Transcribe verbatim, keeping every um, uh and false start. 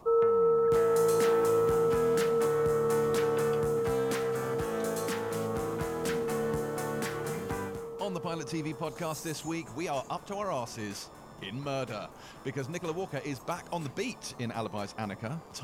On the Pilot T V podcast this week, we are up to our arses in murder, because Nicola Walker is back on the beat in Alibi's Annika.